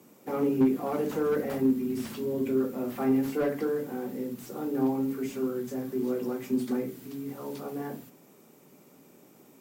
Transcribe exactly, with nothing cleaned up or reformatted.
county auditor and the school uh, finance director. Uh, it's unknown for sure exactly what elections might be held on that.